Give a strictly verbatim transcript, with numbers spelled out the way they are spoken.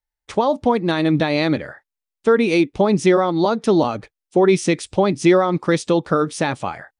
twelve point nine millimeters diameter, thirty-eight point zero millimeters lug to lug, forty-six point zero millimeters crystal curved sapphire.